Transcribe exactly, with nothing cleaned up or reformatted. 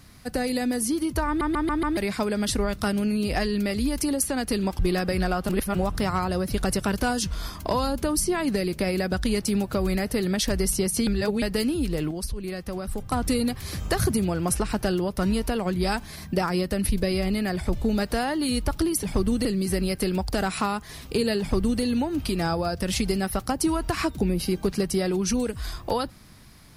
إلى مزيد تعمير حول مشروع قانون المالية للسنة المقبلة بين الأطراف الموقعة على وثيقة قرطاج، وتوسيع ذلك إلى بقية مكونات المشهد السياسي المدني للوصول إلى توافقات تخدم المصلحة الوطنية العليا، داعية في بيان الحكومة لتقليص حدود الميزانية المقترحة إلى الحدود الممكنة وترشيد النفقات والتحكم في كتلة الأجور